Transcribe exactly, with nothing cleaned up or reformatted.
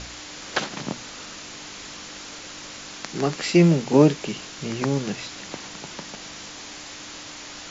Максим Горький. Юность.